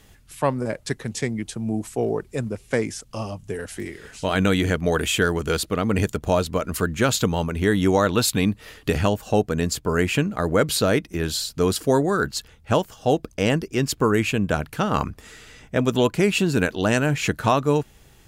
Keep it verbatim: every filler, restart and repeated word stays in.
from that to continue to move forward in the face of their fears. Well, I know you have more to share with us, but I'm going to hit the pause button for just a moment here. You are listening to Health, Hope, and Inspiration. Our website is those four words, health hope and inspiration dot com. And with locations in Atlanta, Chicago,